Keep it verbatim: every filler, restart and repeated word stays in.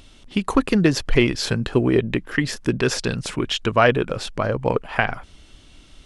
He quickened his pace until we had decreased the distance which divided us by about half.